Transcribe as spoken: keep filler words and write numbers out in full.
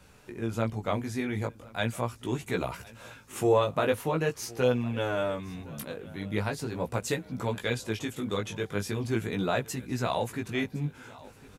sein Programm gesehen und ich habe einfach durchgelacht. Vor, bei der vorletzten, ähm, wie, wie heißt das immer, Patientenkongress der Stiftung Deutsche Depressionshilfe in Leipzig ist er aufgetreten